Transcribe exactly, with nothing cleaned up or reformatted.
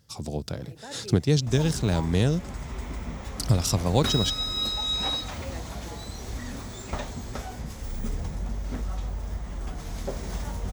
החברות האלה. זאת אומרת, יש דרך לאמר על החברות שמש...